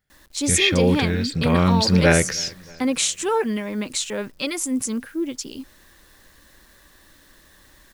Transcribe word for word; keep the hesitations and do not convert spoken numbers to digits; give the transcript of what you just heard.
She Your seemed shoulders to him, and in arms all and this, legs. An extraordinary mixture of innocence and crudity.